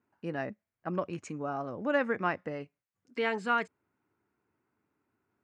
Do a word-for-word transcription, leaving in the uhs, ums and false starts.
you know, I'm not eating well or whatever it might be. The anxiety.